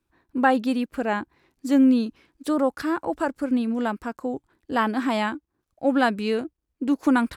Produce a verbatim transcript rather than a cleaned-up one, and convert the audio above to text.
बायगिरिफोरा जोंनि जर'खा अफारफोरनि मुलाम्फाखौ लानो हाया, अब्ला बेयो दुखु नांथाव।